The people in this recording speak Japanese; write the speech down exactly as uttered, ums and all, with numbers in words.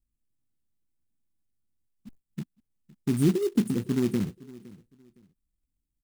頭蓋骨が震えてるの